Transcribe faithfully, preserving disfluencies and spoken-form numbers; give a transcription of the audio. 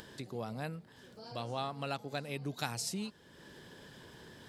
Di keuangan bahwa melakukan edukasi